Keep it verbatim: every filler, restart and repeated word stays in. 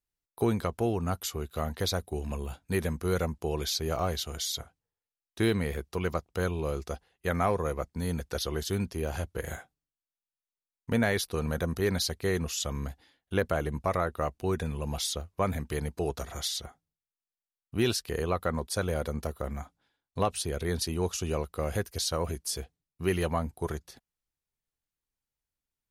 Kuinka puu naksuikaan kesäkuumalla niiden pyöränpuolissa ja aisoissa. Työmiehet tulivat pelloilta ja nauroivat niin, että se oli synti ja häpeä. Minä istuin meidän pienessä keinussamme, lepäilin paraikaa puiden lomassa vanhempieni puutarhassa. Vilske ei lakannut säleaidan takana. Lapsia riensi juoksujalkaa hetkessä ohitse, viljavankkurit,